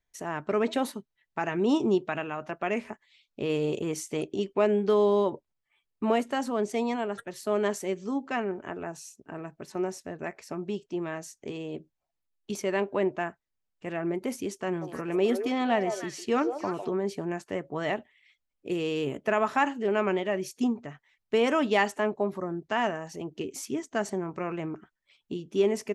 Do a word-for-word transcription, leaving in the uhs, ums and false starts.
uh, provechoso para mí ni para la otra pareja. Eh, este, y cuando muestras o enseñan a las personas, educan a las, a las personas, ¿verdad?, que son víctimas eh, y se dan cuenta que realmente sí están en un problema. Ellos tienen la decisión, como tú mencionaste, de poder eh, trabajar de una manera distinta, pero ya están confrontadas en que sí estás en un problema y tienes que